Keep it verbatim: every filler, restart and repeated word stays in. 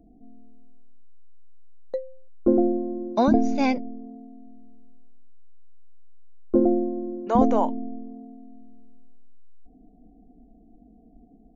温泉、喉、